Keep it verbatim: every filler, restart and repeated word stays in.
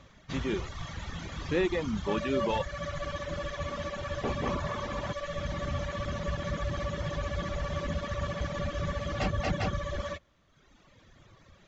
はちじゅう、制限ごじゅうご。